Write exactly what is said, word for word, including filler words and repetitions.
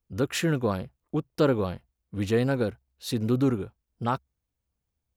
दक्षिण गोंय, उत्तर गोंय, विजयनगर, सिंधुदुर्ग, नाग